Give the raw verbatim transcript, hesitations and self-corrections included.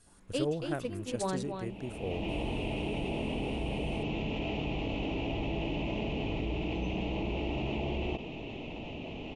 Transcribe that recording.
It's all happened just as it did before.